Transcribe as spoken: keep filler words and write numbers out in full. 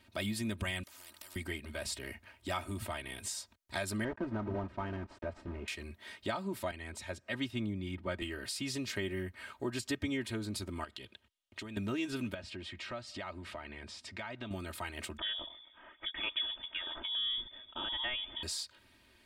by using the brand Every Great Investor, Yahoo Finance. As America's number one finance destination, Yahoo Finance has everything you need, whether you're a seasoned trader or just dipping your toes into the market. Join the millions of investors who trust Yahoo Finance to guide them on their financial journey.